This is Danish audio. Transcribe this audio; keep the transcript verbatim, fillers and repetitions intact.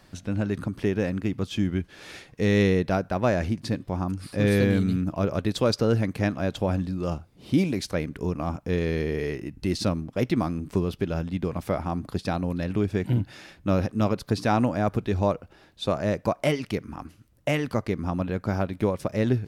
Altså den her lidt komplette angribertype, øh, der, der var jeg helt tændt på ham. Øhm, og, og det tror jeg stadig, han kan, og jeg tror, han lider helt ekstremt under øh, det, som rigtig mange fodboldspillere har lidt under før ham, Cristiano Ronaldo-effekten. Mm. Når, når Cristiano er på det hold, så er, går alt gennem ham. Alt går gennem ham, og det har det gjort for alle